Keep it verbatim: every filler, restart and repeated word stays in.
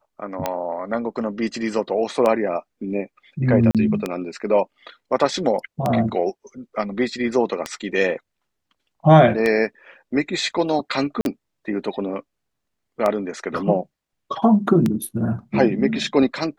あのー、南国のビーチリゾート、オーストラリアにね、行かれたということなんですけど、私も結構、はい、あの、ビーチリゾートが好きで、はい。で、メキシコのカンクンっていうところがあるんですけども、カンクンですね。はい、メキシコにカン